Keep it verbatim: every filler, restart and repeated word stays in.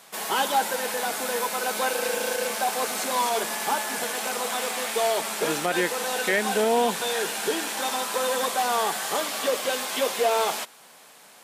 Allá se mete la Zurego para la cuarta posición. Aquí se mete Romario Kendo. Es Mario Kendo. Inflamanco de Bogotá. Antioquia, Antioquia.